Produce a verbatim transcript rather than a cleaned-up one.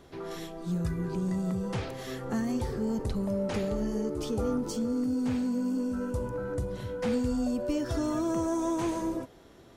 有离爱和痛的天际，离别后